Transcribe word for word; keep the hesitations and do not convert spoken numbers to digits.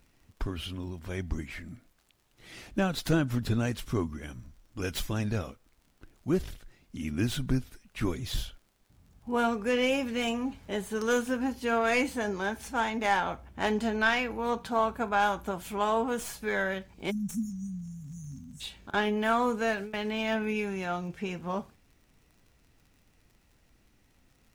personal vibration. Now it's time for tonight's program. Let's find out with Elizabeth Joyce. Well, good evening. It's Elizabeth Joyce, and let's find out. And tonight we'll talk about the flow of spirit into the age. I know that many of you young people